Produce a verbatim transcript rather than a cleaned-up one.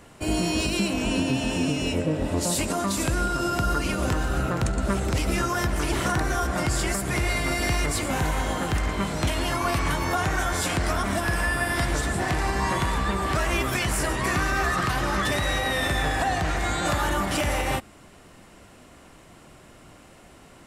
She gon' chew you out, leave you empty, hollow, then she spit you out. Anyway, I follow, she gon' hurt you. But if it's so good, I don't care. No, I don't care.